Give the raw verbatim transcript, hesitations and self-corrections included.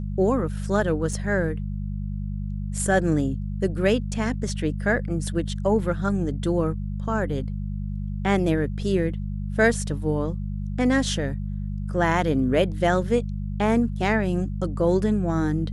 or a flutter was heard. Suddenly, the great tapestry curtains which overhung the door parted, and there appeared, first of all, an usher, clad in red velvet and carrying a golden wand.